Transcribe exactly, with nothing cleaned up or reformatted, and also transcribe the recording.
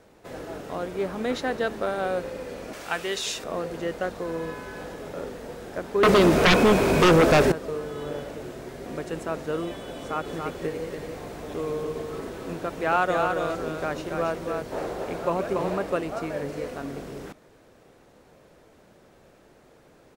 और ये हमेशा जब आदेश और विजेता को का कोई भी इम्पोर्टेंट डे होता था तो बच्चन साहब ज़रूर साथ में आते थे। तो उनका प्यार और उनका आशीर्वाद एक बहुत ही हिम्मत वाली चीज़ रही है फैमिली के लिए।